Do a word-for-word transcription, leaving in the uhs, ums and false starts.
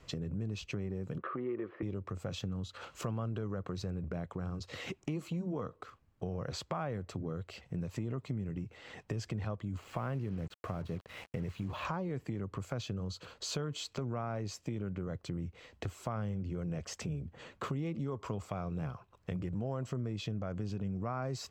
and administrative and creative theater professionals from underrepresented backgrounds. If you work or aspire to work in the theater community, this can help you find your next project. And if you hire theater professionals, search the Rise Theater Directory to find your next team. Create your profile now and get more information by visiting rise